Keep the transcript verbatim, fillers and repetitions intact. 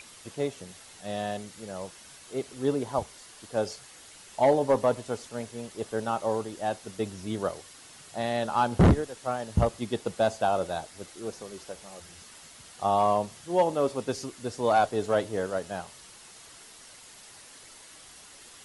education. And, you know, it really helps because all of our budgets are shrinking if they're not already at the big zero. And I'm here to try and help you get the best out of that with, with some of these technologies. Um, who all knows what this, this little app is right here, right now?